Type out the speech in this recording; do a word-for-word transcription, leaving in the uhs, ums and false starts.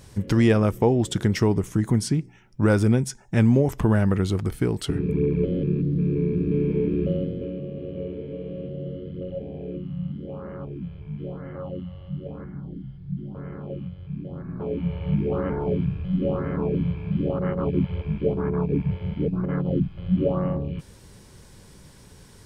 and three L F Os to control the frequency, resonance, and morph parameters of the filter.